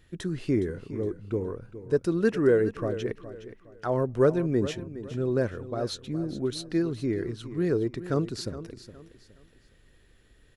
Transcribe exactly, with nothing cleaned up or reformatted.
To hear, wrote Dora, that the literary project our brother mentioned in a letter whilst you were still here is really to come to something.